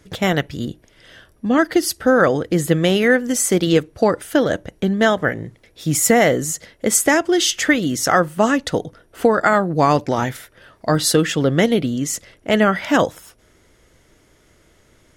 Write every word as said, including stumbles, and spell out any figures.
canopy. Marcus Pearl is the mayor of the city of Port Phillip in Melbourne. He says established trees are vital for our wildlife, our social amenities, and our health.